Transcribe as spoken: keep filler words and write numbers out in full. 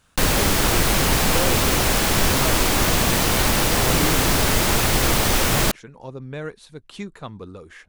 Or the merits of a cucumber lotion.